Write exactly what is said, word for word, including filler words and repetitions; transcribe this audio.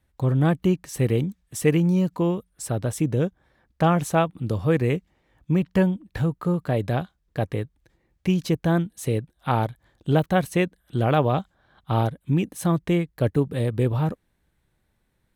ᱠᱚᱨᱱᱟᱴᱤᱠ ᱥᱮᱨᱮᱧ ᱥᱮᱨᱮᱧᱤᱭᱟᱹ ᱠᱚ ᱥᱟᱫᱟᱥᱤᱫᱟᱹ ᱛᱟᱲ ᱥᱟᱵ ᱫᱚᱦᱚᱭ ᱨᱮ ᱢᱤᱫᱴᱟᱝ ᱴᱷᱟᱹᱣᱠᱟᱹ ᱠᱟᱭᱫᱟ ᱠᱟᱛᱮᱫ ᱛᱤ ᱪᱮᱛᱟᱱ ᱥᱮᱫ ᱟᱨ ᱞᱟᱛᱟᱨ ᱥᱮᱫ ᱞᱟᱲᱟᱣᱟ ᱟᱨ ᱢᱤᱫ ᱥᱟᱣᱛᱮ ᱠᱟᱹᱴᱩᱵ ᱮ ᱵᱮᱣᱦᱟᱨ ᱾